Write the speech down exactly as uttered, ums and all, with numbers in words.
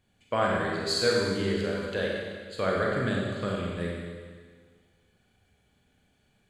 Binaries are several years out of date, so I recommend cloning the